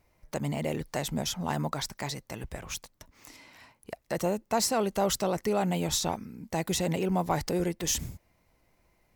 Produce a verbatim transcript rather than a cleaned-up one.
Tämä edellyttäisi myös lainmukaista käsittelyperustetta. Ja tässä oli taustalla tilanne, jossa tämä kyseinen ilmanvaihtoyritys